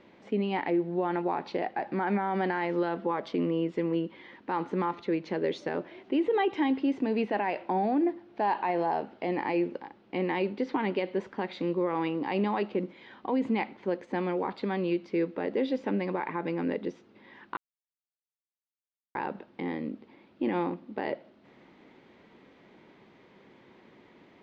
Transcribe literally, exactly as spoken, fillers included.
seen it. I want to watch it. My mom and I love watching these, and we bounce them off to each other. So these are my timepiece movies that I own that I love, and I and I just want to get this collection growing. I know I could always Netflix them or watch them on YouTube, but there's just something about having them that just I grab, and you know, but